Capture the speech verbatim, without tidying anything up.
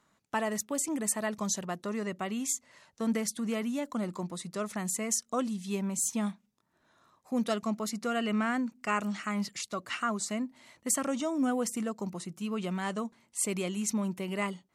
para después ingresar al Conservatorio de París, donde estudiaría con el compositor francés Olivier Messiaen. Junto al compositor alemán Karl-Heinz Stockhausen, desarrolló un nuevo estilo compositivo llamado serialismo integral,